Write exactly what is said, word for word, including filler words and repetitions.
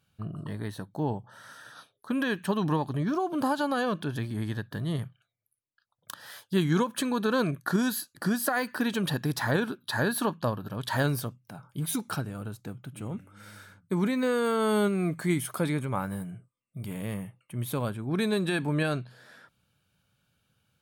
얘기가 있었고, 근데 저도 물어봤거든요. 유럽은 다 하잖아요. 또 저기 얘기를 했더니 이게 유럽 친구들은 그, 그 사이클이 좀 되게 자유, 자연스럽다 그러더라고요. 자연스럽다. 익숙하대요. 어렸을 때부터 좀. 근데 우리는 그게 익숙하지가 좀 않은 게 좀 있어가지고, 우리는 이제 보면